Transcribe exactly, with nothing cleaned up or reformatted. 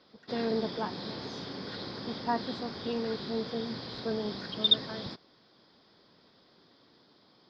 Up there in the blackness, with patches of pink and crimson swimming before my eyes.